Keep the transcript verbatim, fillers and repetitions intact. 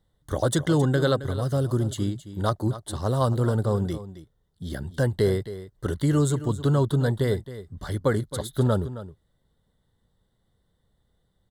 ప్రాజెక్ట్లో ఉండగల ప్రమాదాల గురించి నాకు చాలా ఆందోళనగా ఉంది. ఎంతంటే, ప్రతిరోజూ పొద్దున్న అవుతుందంటే భయపడి చస్తున్నాను.